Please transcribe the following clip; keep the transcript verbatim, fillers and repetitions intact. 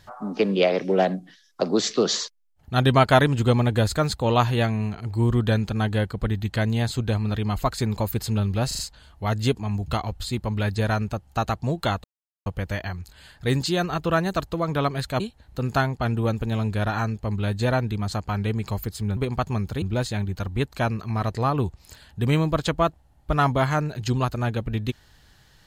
mungkin di akhir bulan Agustus. Nadiem Makarim juga menegaskan sekolah yang guru dan tenaga kependidikannya sudah menerima vaksin covid sembilan belas wajib membuka opsi pembelajaran tatap muka atau P T M. Rincian aturannya tertuang dalam S K P tentang panduan penyelenggaraan pembelajaran di masa pandemi covid sembilan belas empat Menteri yang diterbitkan Maret lalu. Demi mempercepat penambahan jumlah tenaga pendidik